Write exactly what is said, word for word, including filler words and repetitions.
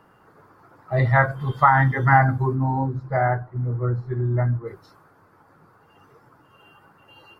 I have to find a man who knows that universal language.